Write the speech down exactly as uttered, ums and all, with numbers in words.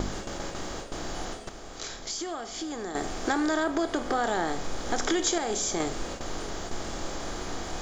Все, Афина, нам на работу пора. Отключайся.